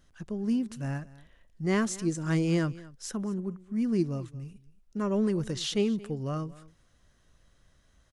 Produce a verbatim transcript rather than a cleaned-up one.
I believed that, nasty as I am, someone would really love me, not only with a shameful love.